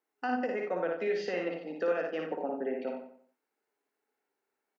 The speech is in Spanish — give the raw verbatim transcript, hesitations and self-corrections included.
antes de convertirse en escritor a tiempo completo.